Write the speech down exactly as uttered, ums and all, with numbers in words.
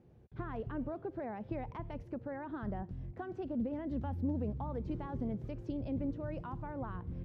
Hi, I'm Brooke Caprera here at F X Caprera Honda. Come take advantage of us moving all the two thousand sixteen inventory off our lot.